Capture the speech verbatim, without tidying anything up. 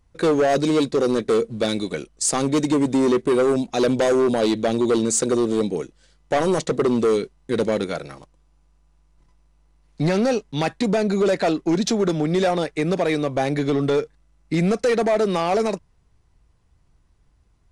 വാതിലുകൾ തുറന്നിട്ട് ബാങ്കുകൾ. സാങ്കേതിക വിദ്യയിലെ പിഴവും അലംഭാവവുമായി ബാങ്കുകൾ നിസ്സംഗത തുടരുമ്പോൾ പണം നഷ്ടപ്പെടുന്നത് ഇടപാടുകാരനാണ്. ഞങ്ങൾ മറ്റു ബാങ്കുകളെക്കാൾ ഒരു ചുവട് മുന്നിലാണ് എന്ന് പറയുന്ന ബാങ്കുകളുണ്ട്. ഇന്നത്തെ ഇടപാട് നാളെ നട